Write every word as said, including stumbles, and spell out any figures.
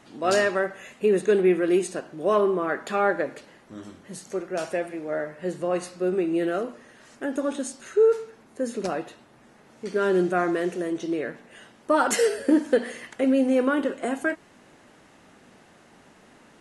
whatever. He was going to be released at Walmart, Target, mm-hmm. his photograph everywhere, his voice booming, you know. And it all just whoop, fizzled out. He's now an environmental engineer. But, I mean, the amount of effort